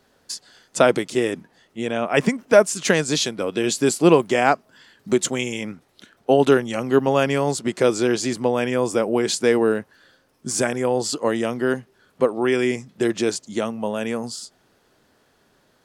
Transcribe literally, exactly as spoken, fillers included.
type of kid. You know, I think that's the transition, though. There's this little gap between older and younger millennials because there's these millennials that wish they were zennials or younger, but really they're just young millennials.